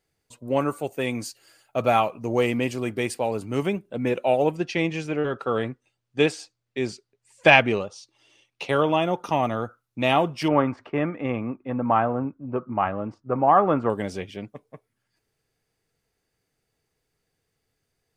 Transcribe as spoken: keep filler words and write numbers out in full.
wonderful things about the way Major League Baseball is moving amid all of the changes that are occurring. This is fabulous. Caroline O'Connor now joins Kim Ng in the Marlins, the Marlins, the Marlins organization.